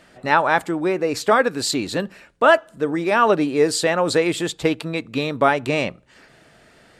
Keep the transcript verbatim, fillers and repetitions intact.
now after where they started the season, but the reality is San Jose is just taking it game by game.